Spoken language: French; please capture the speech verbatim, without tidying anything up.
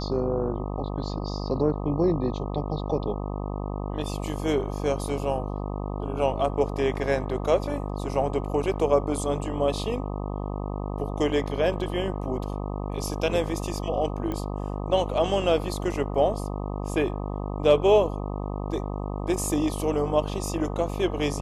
euh, je pense que c'est- ça doit être une bonne idée. Tu t'en penses quoi, toi? Mais si tu veux faire ce genre, genre apporter les graines de café, ce genre de projet, tu auras besoin d'une machine pour que les graines deviennent une poudre. Et c'est un investissement en plus. Donc, à mon avis, ce que je pense, c'est d'abord d'e- d'essayer sur le marché si le café brésilien